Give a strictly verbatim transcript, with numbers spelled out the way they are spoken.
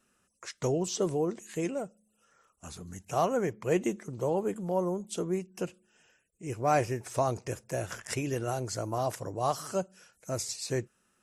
gestoßen wohl die Kirche. Also mit allem, mit Predigt und Abendmahl und so weiter. Ich weiss nicht, fängt der Kirche langsam an zu verwachen, dass sie